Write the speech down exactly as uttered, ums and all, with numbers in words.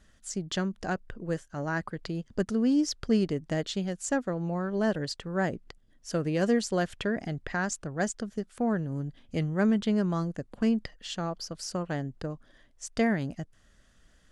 She jumped up with alacrity, but Louise pleaded that she had several more letters to write. So the others left her and passed the rest of the forenoon in rummaging among the quaint shops of Sorrento, staring at